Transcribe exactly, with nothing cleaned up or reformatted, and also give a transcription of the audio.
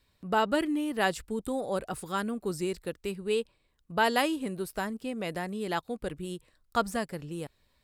بابر نے راجپوتوں اور افغانوں کو زیر کرتے ہوئے بالائی ہندوستان کے میدانی علاقوں پر بھی قبضہ کر لیا۔